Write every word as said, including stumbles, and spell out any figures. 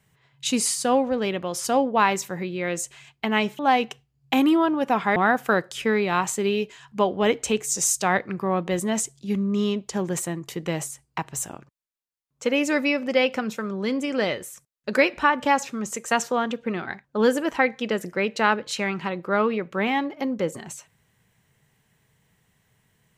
She's so relatable, so wise for her years. And I feel like anyone with a heart more for a curiosity about what it takes to start and grow a business, you need to listen to this episode. Today's review of the day comes from Lindsay Liz, a great podcast from a successful entrepreneur. Elizabeth Hartke does a great job at sharing how to grow your brand and business.